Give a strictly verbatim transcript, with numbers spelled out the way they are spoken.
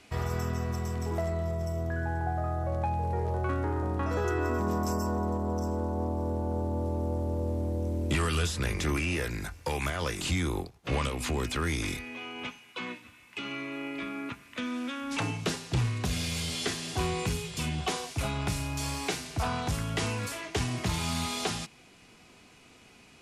You're listening to Ian O'Malley, Q one oh four point three.